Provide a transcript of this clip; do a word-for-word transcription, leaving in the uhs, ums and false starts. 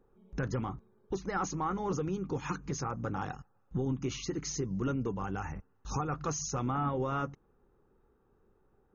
तर्जमा, उसने आसमानों और जमीन को हक के साथ बनाया, वो उनके शिर्क से बुलंद बाला है। खलक़स समावात,